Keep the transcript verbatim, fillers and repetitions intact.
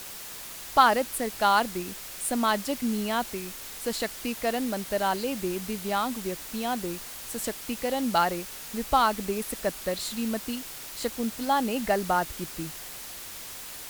ਭਾਰਤ ਸਰਕਾਰ ਦੇ ਸਮਾਜਕ ਨਿਆਂ ਤੇ ਸਸ਼ੱਕਤੀਕਰਨ ਮੰਤਰਾਲੇ ਦੇ ਦਿੱਵਯਾਂਗ ਵਿਅਕਤੀਆਂ ਦੇ ਸਸ਼ੱਕਤੀਕਰਨ ਬਾਰੇ ਵਿਭਾਗ ਦੇ ਸਕੱਤਰ ਸ਼੍ਰੀਮਤੀ ਸ਼ਕੁੰਤਲਾ ਨੇ ਗੱਲਬਾਤ ਕੀਤੀ।